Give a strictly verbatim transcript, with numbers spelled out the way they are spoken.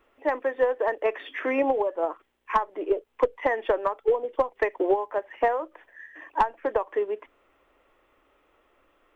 Temperatures and extreme weather have the potential not only to affect workers' health and productivity,